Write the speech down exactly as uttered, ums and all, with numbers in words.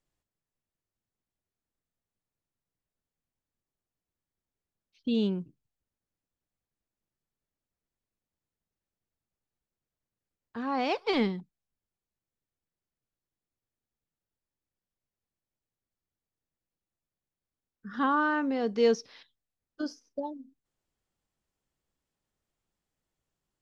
Sim. Ah, é? Ai, meu Deus do céu.